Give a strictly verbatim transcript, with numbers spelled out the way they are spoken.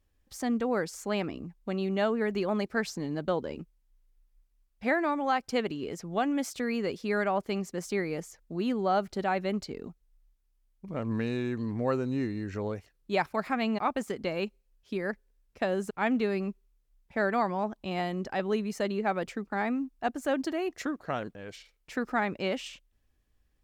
and doors slamming when you know you're the only person in the building. Paranormal activity is one mystery that here at All Things Mysterious, we love to dive into. Uh, me more than you, usually. Yeah, we're having opposite day here, because I'm doing paranormal, and I believe you said you have a true crime episode today? True crime-ish. True crime-ish.